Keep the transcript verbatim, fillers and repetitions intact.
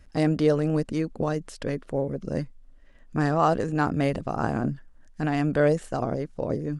I am dealing with you quite straightforwardly. My heart is not made of iron, and I am very sorry for you.